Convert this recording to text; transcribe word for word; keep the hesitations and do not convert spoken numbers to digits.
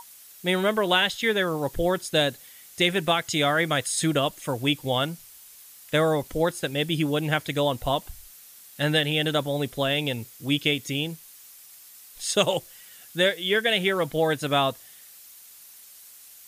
I mean, remember last year there were reports that David Bakhtiari might suit up for week one. There were reports that maybe he wouldn't have to go on P U P, and then he ended up only playing in week eighteen. So there, you're going to hear reports about